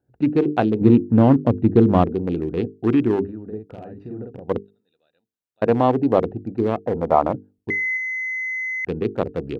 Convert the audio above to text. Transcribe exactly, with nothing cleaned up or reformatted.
Optical അല്ലെങ്കിൽ non optical മാർഗങ്ങളിലൂടെ ഒരു രോഗിയുടെ കാഴ്ചയുടെ പ്രവർത്തന നിലവാരം പരമാവധി വർദ്ധിപ്പിക്കുക എന്നതാണ് ന്റെ കർത്തവ്യം.